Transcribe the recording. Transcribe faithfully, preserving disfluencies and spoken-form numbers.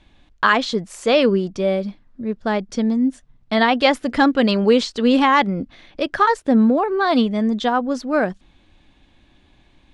"I should say we did," replied Timmons, "and I guess the company wished we hadn't. It cost them more money than the job was worth."